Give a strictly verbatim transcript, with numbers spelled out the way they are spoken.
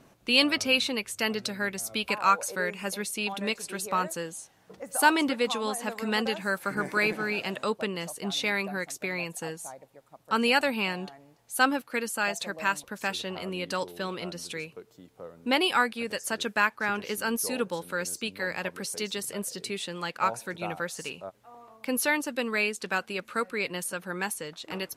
The invitation extended to her to speak at Oxford has received mixed responses. Some individuals have commended her for her bravery and openness in sharing her experiences. On the other hand, some have criticized her past profession in the adult film industry. Many argue that such a background is unsuitable for a speaker at a prestigious institution like Oxford University. Concerns have been raised about the appropriateness of her message and its